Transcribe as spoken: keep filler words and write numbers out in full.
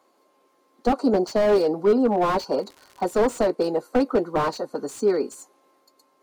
Documentarian William Whitehead has also been a frequent writer for the series.